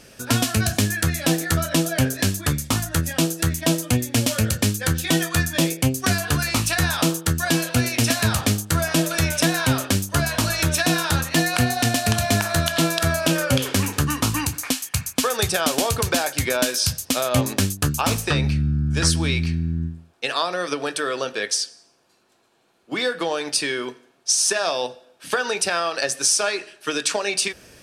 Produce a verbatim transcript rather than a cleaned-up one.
Welcome back, you guys. Um, I think this week, in honor of the Winter Olympics, we are going to sell Friendly Town as the site for the twenty-two...